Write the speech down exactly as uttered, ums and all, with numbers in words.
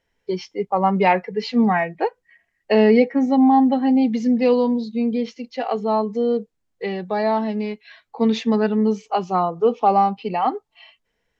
geçtiği falan bir arkadaşım vardı. Ee, yakın zamanda hani bizim diyalogumuz gün geçtikçe azaldı. Ee, bayağı hani konuşmalarımız azaldı falan filan.